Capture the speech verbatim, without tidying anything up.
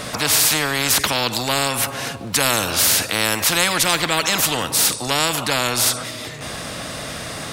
this series called Love Does. And today we're talking about influence. Love does